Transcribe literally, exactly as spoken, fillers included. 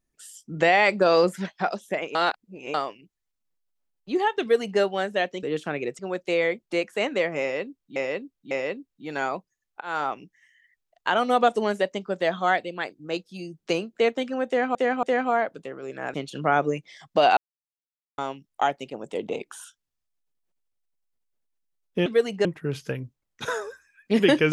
That goes without saying. Um, you have the really good ones that I think they're just trying to get it taken with their dicks and their head. Head, head, you know. Um, I don't know about the ones that think with their heart. They might make you think they're thinking with their heart, their heart, their heart, but they're really not attention probably. But um, are thinking with their dicks. It's really good. Interesting. Because